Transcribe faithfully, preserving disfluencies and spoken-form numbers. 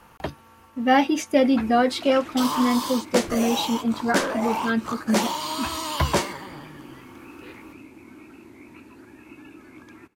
There he studied large-scale continental deformation interacting with mantle convection.